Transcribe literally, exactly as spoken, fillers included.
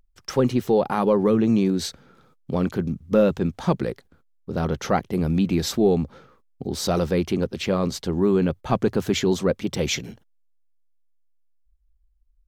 twenty-four hour rolling news. One could burp in public without attracting a media swarm, all salivating at the chance to ruin a public official's reputation.